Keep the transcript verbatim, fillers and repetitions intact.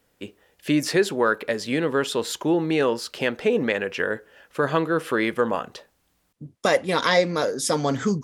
feeds his work as Universal School Meals campaign manager for Hunger Free Vermont. But, you know, I'm uh, someone who